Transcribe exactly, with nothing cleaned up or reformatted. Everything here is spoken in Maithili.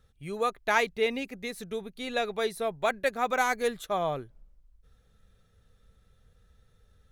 युवक टाइटैनिक दिस डुबकी लगबैसँ बड्ड घबरा गेल छल।